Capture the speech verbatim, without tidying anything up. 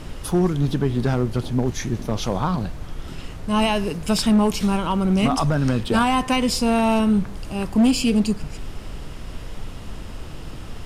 Voerde niet een beetje duidelijk dat de motie het wel zou halen? Nou ja, het was geen motie, maar een amendement. Maar amendement, ja. Nou ja, tijdens de uh, uh, commissie hebben we natuurlijk